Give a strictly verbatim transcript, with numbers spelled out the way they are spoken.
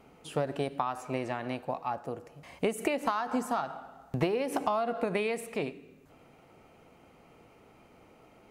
ईश्वर के पास ले जाने को आतुर थी। इसके साथ ही साथ देश और प्रदेश के